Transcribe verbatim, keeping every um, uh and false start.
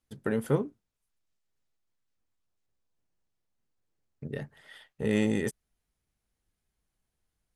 Springfield. Ya. Eh,